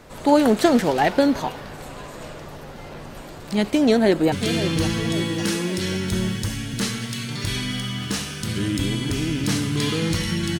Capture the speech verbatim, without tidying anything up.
多用正手来奔跑。你看丁宁他就不一样，丁宁他就不一样，丁宁他就不一样。